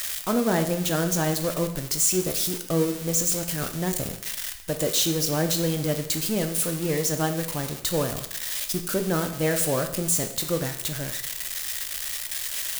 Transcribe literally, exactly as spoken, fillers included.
On arriving, John's eyes were opened to see that he owed Missus Lecount nothing, but that she was largely indebted to him for years of unrequited toil. He could not, therefore, consent to go back to her.